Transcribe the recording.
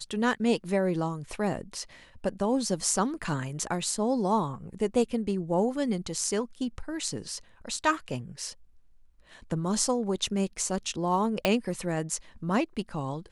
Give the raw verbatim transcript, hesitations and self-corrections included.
do not make very long threads, but those of some kinds are so long that they can be woven into silky purses or stockings. The muscle which makes such long anchor threads might be called